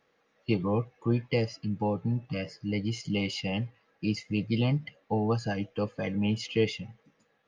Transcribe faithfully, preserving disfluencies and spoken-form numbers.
He wrote, "Quite as important as legislation is vigilant oversight of administration".